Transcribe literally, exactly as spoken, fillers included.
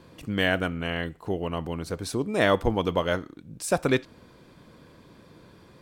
med denne koronabonusepisoden er jo på en måte bare sette litt